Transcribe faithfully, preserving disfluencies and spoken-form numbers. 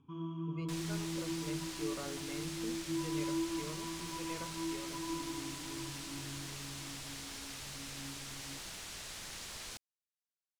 Venivano trasmessi oralmente di generazione in generazione.